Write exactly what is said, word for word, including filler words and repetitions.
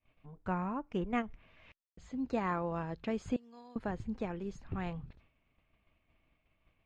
có kỹ năng. Xin chào uh, Tracy Ngô và xin chào Liz Hoàng.